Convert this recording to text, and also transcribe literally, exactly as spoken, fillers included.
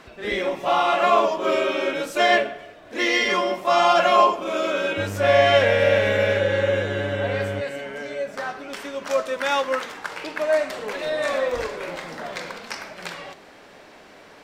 Triomfar over o céu, triomfar over o céu. A S B S Inglês, a Tunísia do Porto em Melbourne, tudo para dentro.